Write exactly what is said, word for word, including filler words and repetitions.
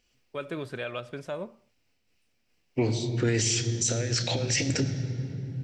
¿Cuál te gustaría? ¿Lo has pensado? Pues, pues, ¿sabes cuál siento?